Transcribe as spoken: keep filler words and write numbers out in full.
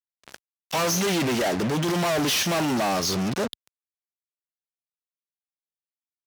fazla gibi geldi. Bu duruma alışmam lazımdı.